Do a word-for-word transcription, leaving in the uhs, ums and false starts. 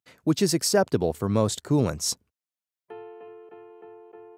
which is acceptable for most coolants.